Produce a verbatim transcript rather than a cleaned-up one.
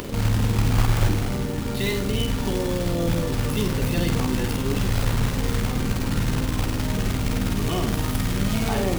Quelle est ton ville préférée parmi la trilogie? Ah.